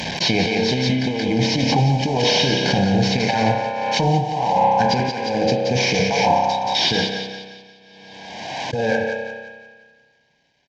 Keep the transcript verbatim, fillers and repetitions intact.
写的这一个游戏工作室可能非常风暴啊，这个这个雪豹是呃。